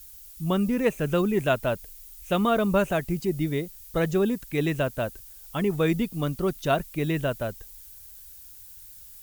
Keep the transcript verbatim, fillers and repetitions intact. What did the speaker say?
मंदिरे सजवली जातात, समारंभासाठीचे दिवे प्रज्वलित केले जातात आणि वैदिक मंत्रोच्चार केले जातात.